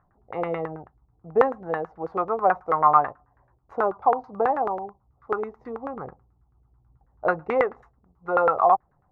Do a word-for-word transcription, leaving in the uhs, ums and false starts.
and business, which was a restaurant, to post bail for these two women against the